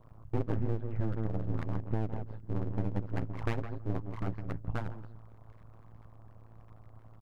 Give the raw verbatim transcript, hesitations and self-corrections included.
They produced characters not like David's, nor David's like Christ, nor Christ like Paul's.